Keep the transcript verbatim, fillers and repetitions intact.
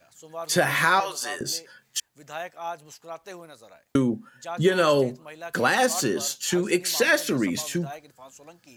to houses, to, you know, glasses, to accessories, to